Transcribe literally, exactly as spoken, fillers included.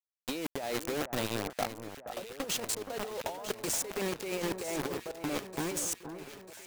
ये जायज़ नहीं होता। और एक शख्स होता जो और इससे भी नीचे यानी क्या